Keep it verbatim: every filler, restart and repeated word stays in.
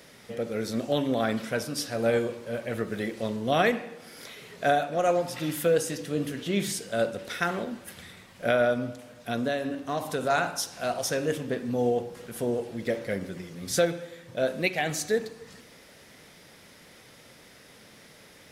But there is an online presence. Hello, uh, everybody online. Uh, what I want to do first is to introduce uh, the panel, um, and then after that uh, I'll say a little bit more before we get going for the evening. So, uh, Nick Anstead,